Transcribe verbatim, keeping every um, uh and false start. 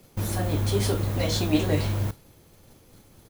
สนิทที่สุดในชีวิตเลย